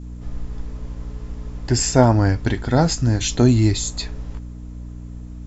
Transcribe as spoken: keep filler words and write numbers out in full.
ты самое прекрасное что есть